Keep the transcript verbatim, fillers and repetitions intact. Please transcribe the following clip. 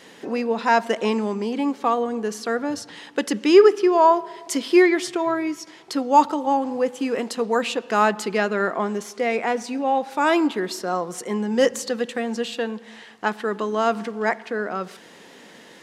We will have the annual meeting following this service, but to be with you all, to hear your stories, to walk along with you, and to worship God together on this day as you all find yourselves in the midst of a transition after a beloved rector of